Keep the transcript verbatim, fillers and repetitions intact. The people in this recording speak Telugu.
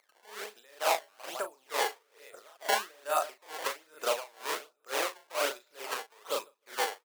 లేదా మంట ఉంటే రక్తం లేదా ద్రవం ప్రయోగశాల విశ్లేషణ కోసం